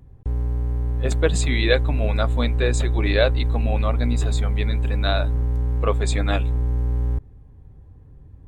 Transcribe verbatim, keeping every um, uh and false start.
Es percibida como una fuente de seguridad y como una organización bien entrenada, profesional.